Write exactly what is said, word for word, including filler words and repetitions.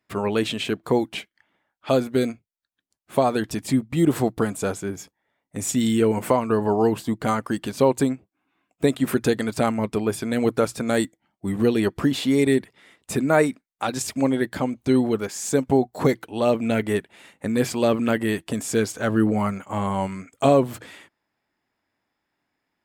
from relationship coach, husband, father to two beautiful princesses, and C E O and founder of A Rose Through Concrete Consulting. Thank you for taking the time out to listen in with us tonight. We really appreciate it. Tonight, I just wanted to come through with a simple, quick love nugget. And this love nugget consists, everyone, um, of